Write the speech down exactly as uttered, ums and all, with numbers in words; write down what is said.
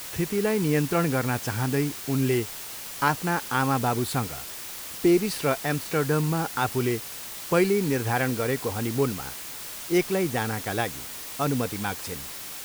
स्थितिलाई नियन्त्रण गर्न चाहँदै उनले आफ्ना आमाबाबुसँग पेरिस र एम्स्टर्डममा आफूले पहिले निर्धारण गरेको हनिमुनमा एक्लै जानका लागि अनुमति माग्छिन्।